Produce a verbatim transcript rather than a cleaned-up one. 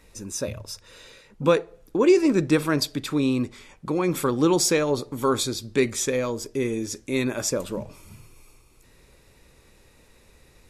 in sales. But what do you think the difference between going for little sales versus big sales is in a sales role?